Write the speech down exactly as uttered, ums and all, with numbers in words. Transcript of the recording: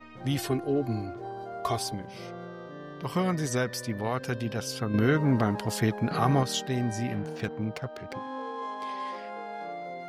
wie von oben, kosmisch. Doch hören Sie selbst die Worte, die das vermögen. Beim Propheten Amos stehen sie im vierten Kapitel.